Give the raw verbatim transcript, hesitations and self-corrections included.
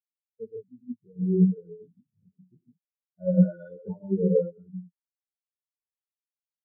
Euh,